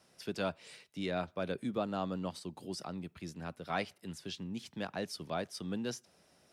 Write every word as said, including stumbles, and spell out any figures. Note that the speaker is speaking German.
Twitter, die er bei der Übernahme noch so groß angepriesen hat, reicht inzwischen nicht mehr allzu weit. Zumindest